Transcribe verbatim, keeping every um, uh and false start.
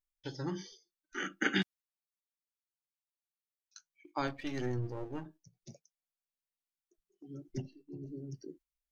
Tamam. I P girelim bu arada.